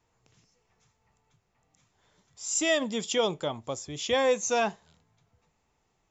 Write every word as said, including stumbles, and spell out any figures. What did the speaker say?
всем девчонкам посвящается